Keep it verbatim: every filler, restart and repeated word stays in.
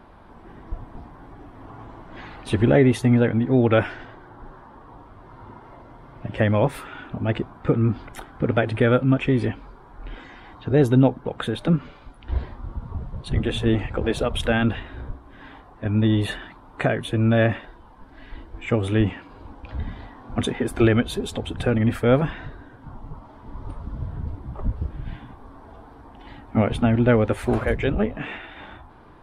So if you lay these things out in the order they came off, it'll make it put them put it back together much easier. So there's the knock block system. So you can just see I've got this upstand and these cutouts in there, which obviously once it hits the limits it stops it turning any further. Alright, so now lower the fork out gently.